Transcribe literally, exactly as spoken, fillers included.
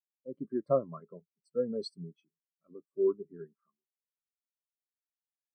Thank you for your time, Michael. It's very nice to meet you. I look forward to hearing from you.